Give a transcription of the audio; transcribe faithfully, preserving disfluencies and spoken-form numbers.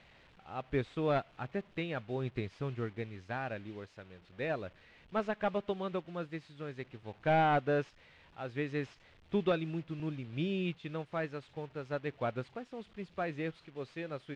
a pessoa até tem a boa intenção de organizar ali o orçamento dela, mas acaba tomando algumas decisões equivocadas, às vezes tudo ali muito no limite, não faz as contas adequadas. Quais são os principais erros que você, na sua